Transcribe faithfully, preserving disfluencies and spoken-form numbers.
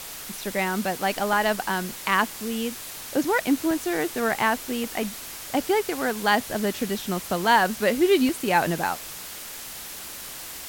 Instagram, but like a lot of um, athletes. It was more influencers. There were athletes. I I feel like there were less of the traditional celebs, but who did you see out and about?